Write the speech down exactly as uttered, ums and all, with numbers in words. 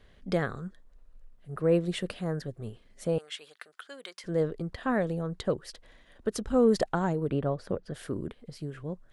down and gravely shook hands with me, saying she had concluded to live entirely on toast, but supposed I would eat all sorts of food, as usual,